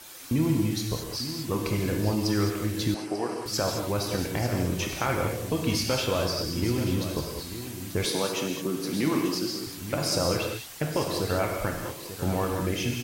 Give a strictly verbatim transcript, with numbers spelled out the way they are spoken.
New and used books. Located at one zero three two four Southwestern Avenue in Chicago, Bookies specializes in new and used books. Their selection includes new releases, bestsellers, and books that are out of print. For more information,